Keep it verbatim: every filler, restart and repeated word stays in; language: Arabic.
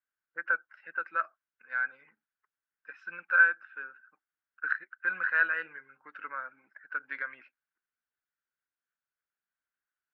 حتت حتت لأ، يعني تحس إن أنت قاعد في في خ- فيلم خيال علمي من كتر ما الحتت دي جميلة.